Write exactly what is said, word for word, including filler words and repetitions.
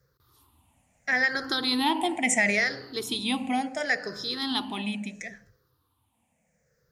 A la notoriedad empresarial le siguió pronto la acogida en la política.